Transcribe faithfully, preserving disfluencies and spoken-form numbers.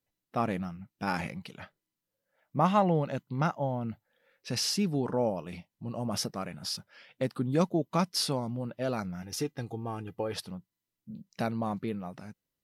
tarinan päähenkilö. Mä haluan, että mä oon se sivurooli mun omassa tarinassa. Että kun joku katsoo mun elämää, niin sitten kun mä oon jo poistunut tämän maan pinnalta, että